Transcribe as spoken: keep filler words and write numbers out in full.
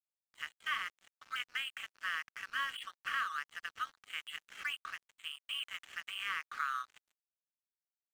Instead, quit may convert commercial power to the voltage and frequency needed for the aircraft.